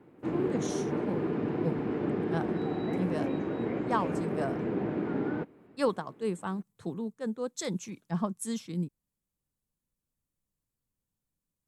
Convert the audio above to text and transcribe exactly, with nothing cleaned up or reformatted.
偷的时候，哦，呃，这个要这个诱导对方吐露更多证据，然后咨询你。